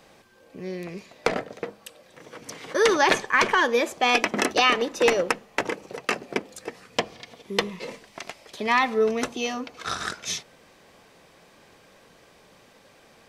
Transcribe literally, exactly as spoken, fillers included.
Mm. Ooh, let's, I call this bed. Yeah, me too. Mm. Can I have room with you?